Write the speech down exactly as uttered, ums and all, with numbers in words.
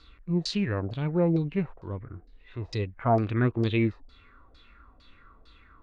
You see then that I wear your gift, Robin, she said, trying to make him at ease.